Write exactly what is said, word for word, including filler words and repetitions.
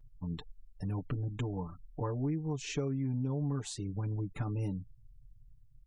and open the door, or we will show you no mercy when we come in.